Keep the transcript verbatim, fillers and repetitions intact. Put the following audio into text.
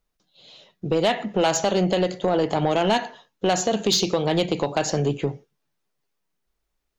Berak plazer intelektual eta moralak plazer fisikoen gainetik kokatzen ditu.